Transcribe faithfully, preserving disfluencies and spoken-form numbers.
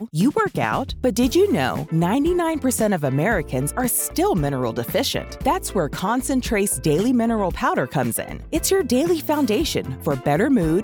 You work out, but did you know ninety-nine percent of Americans are still mineral deficient? That's where Concentrate's Daily Mineral Powder comes in. It's your daily foundation for better mood,